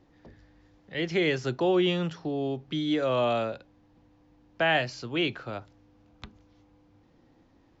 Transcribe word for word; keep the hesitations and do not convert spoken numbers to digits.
It is going to be a bad week.